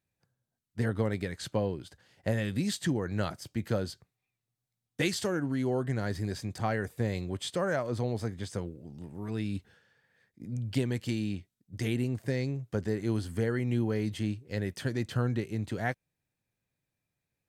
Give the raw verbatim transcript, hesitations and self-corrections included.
they're going to get exposed. And these two are nuts because they started reorganizing this entire thing, which started out as almost like just a really gimmicky dating thing, but that it was very new agey, and it they turned it into act.